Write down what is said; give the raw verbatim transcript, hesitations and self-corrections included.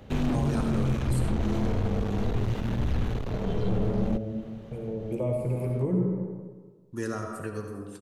بيلعب في ليفربول. بيلعب في ليفربول.